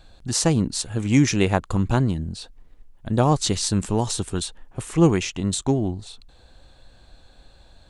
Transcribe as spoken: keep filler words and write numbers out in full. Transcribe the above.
The saints have usually had companions, and artists and philosophers have flourished in schools.